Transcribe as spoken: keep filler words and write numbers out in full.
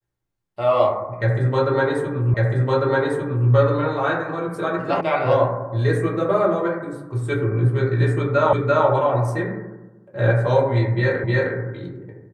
اه. كان في سبايدر مان اسود، كان في سبايدر مان اسود وسبايدر مان العادي اللي هو لبس العادي لا بتاعه. على اه الاسود ده بقى اللي هو بيحكي قصته. الاسود الاسود ده ده عباره عن سم. آه فهو بي بي بي بي